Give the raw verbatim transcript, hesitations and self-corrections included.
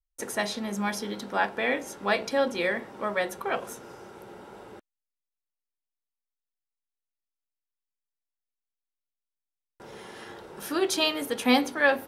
Succession is more suited to black bears, white-tailed deer, or red squirrels. Food chain is the transfer of